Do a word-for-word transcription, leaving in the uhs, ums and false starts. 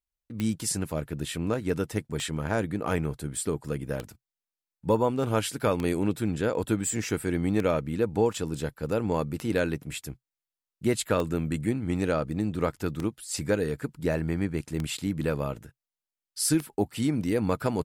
Bir iki sınıf arkadaşımla ya da tek başıma her gün aynı otobüsle okula giderdim. Babamdan harçlık almayı unutunca otobüsün şoförü Münir abiyle borç alacak kadar muhabbeti ilerletmiştim. Geç kaldığım bir gün Münir abinin durakta durup sigara yakıp gelmemi beklemişliği bile vardı. Sırf okuyayım diye makam